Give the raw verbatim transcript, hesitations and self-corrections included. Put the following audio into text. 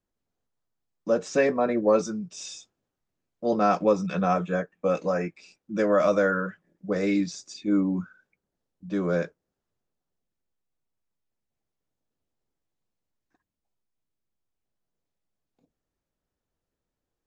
let's say money wasn't, well, not wasn't an object, but like there were other ways to do it.